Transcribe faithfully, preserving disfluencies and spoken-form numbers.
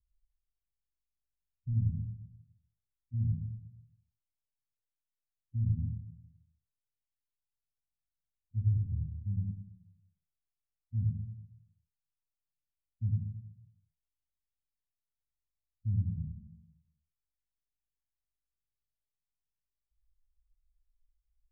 음. 음. 음. 네네. 음. 음. 음. 음.